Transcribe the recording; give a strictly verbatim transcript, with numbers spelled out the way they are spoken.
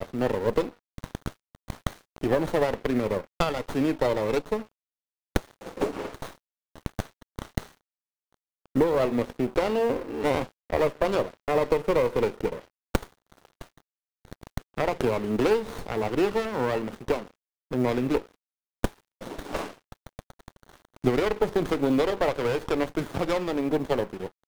no reboten. Y vamos a dar primero a la chinita a la derecha, luego al mexicano, no, a la española, a la tercera desde la izquierda. Ahora que al inglés, a la griega o al mexicano. Venga, al inglés. Debería haber puesto un secundero para que veáis que no estoy fallando ningún solo tiro.